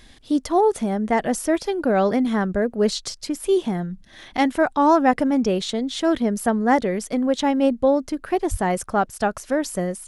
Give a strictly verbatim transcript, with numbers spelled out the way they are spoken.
He told him that a certain girl in Hamburg wished to see him, and for all recommendation showed him some letters in which I made bold to criticize Klopstock's verses.